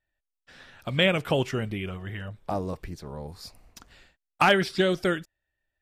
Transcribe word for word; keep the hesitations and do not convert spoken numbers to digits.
A man of culture indeed over here. I love pizza rolls. Irish Joe thirteen.